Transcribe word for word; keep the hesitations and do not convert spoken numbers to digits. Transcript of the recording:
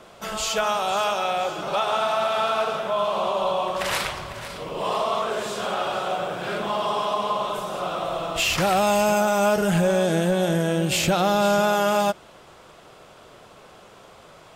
شهر برپا دوباره شرح ماست شرح شرح